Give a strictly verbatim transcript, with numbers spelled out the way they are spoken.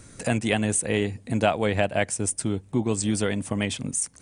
And the N S A in that way had access to Google's user information.